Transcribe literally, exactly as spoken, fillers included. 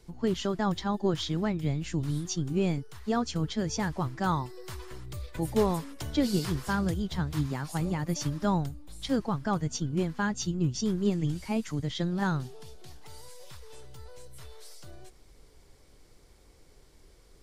会收到超过十万人署名请愿，要求撤下广告。不过，这也引发了一场以牙还牙的行动，撤广告的请愿发起女性面临开除的声浪。